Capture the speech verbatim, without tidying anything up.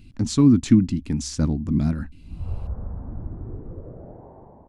And so the two deacons settled the matter.